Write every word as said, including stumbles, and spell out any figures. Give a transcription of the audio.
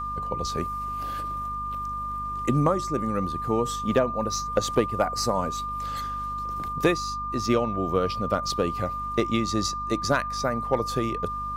quality. In most living rooms, of course, you don't want a, a speaker that size. This is the on-wall version of that speaker. It uses exact same quality of